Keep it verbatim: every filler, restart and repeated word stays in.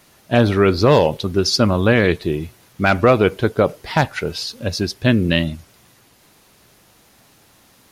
As a result of this similarity, my brother took up Patras as his pen name.